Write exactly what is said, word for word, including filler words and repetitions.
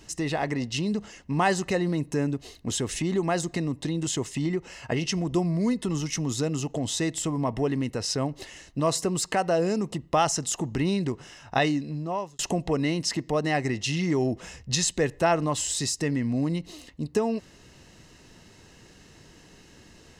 esteja agredindo mais do que alimentando o seu filho, mais do que nutrindo o seu filho. A gente mudou muito nos últimos anos o conceito sobre uma boa alimentação. Nós estamos, cada ano que passa, descobrindo aí novos componentes que podem agredir ou despertar o nosso sistema imune. Então,